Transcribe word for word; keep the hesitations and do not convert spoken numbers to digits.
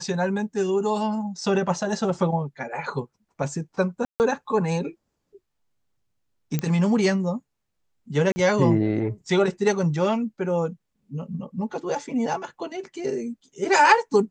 emocionalmente duro sobrepasar eso, fue como, carajo, pasé tantas horas con él y terminó muriendo. ¿Y ahora qué hago? Sí. Sigo la historia con John, pero no, no, nunca tuve afinidad más con él, que, que era Arthur,